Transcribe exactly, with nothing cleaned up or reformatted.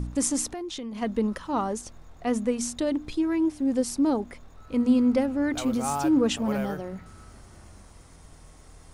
The suspension had been caused as they stood peering through the smoke in the endeavor to distinguish one another.